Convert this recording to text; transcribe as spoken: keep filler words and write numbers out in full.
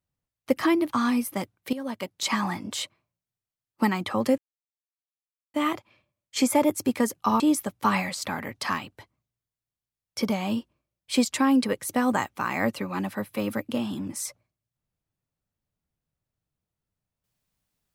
The kind of eyes that feel like a challenge. When I told her that, she said it's because she's the fire starter type. Today, she's trying to expel that fire through one of her favorite games.